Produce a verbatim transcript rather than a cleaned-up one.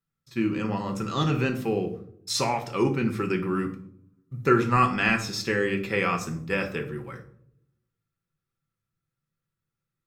to, and while it's an uneventful soft open for the group, there's not mass hysteria, chaos, and death everywhere.